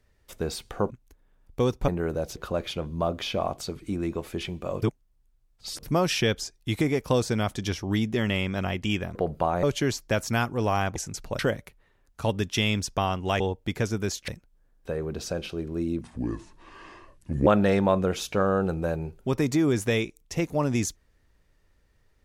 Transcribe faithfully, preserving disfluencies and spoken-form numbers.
this purple both binder that's a collection of mug shots of illegal fishing boats. With most ships, you could get close enough to just read their name and I D them. Buy poachers, that's not reliable license plate trick, called the James Bond label because of this chain. They would essentially leave with one name on their stern, and then what they do is they take one of these